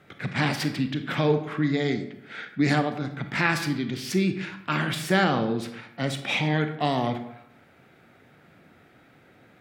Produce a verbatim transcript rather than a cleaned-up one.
the capacity to co-create. We have the capacity to see ourselves as part of